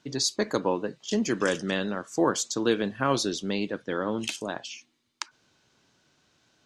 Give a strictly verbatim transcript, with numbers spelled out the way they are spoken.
despicable that gingerbread men are forced to live in houses made of their own flesh.